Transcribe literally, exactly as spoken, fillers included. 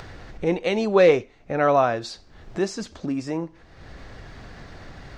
in any way in our lives, this is pleasing